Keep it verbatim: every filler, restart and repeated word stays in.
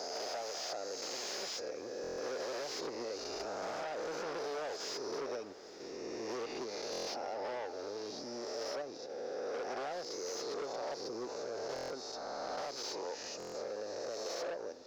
Right.